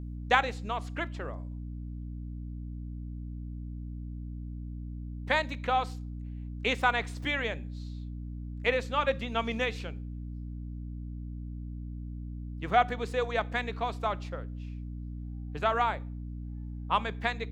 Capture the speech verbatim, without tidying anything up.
That is not scriptural. Pentecost is an experience. It is not a denomination. You've heard people say we are Pentecostal church. Is that right? I'm a Pentecostal